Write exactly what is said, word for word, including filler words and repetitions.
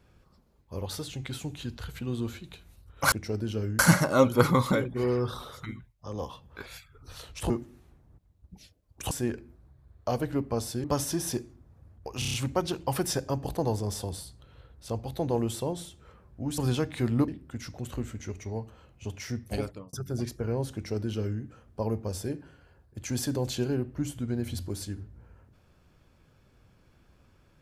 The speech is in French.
Alors ça, c'est une question qui est très philosophique, que tu as déjà eue. Un Je peu, vais te dire, ouais. euh, alors, je trouve, je trouve que c'est avec le passé. Le passé, c'est, je vais pas dire, en fait, c'est important dans un sens. C'est important dans le sens où c'est déjà que le que tu construis le futur, tu vois. Genre, tu profites de Exactement. certaines expériences que tu as déjà eues par le passé et tu essaies d'en tirer le plus de bénéfices possible.